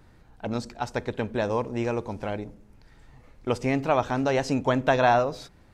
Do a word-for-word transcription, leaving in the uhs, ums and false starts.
al menos hasta que tu empleador diga lo contrario. Los tienen trabajando allá a cincuenta grados